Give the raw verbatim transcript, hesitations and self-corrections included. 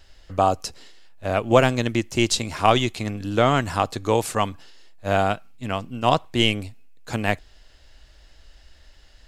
But uh, what I'm going to be teaching, how you can learn how to go from, uh, you know, not being connected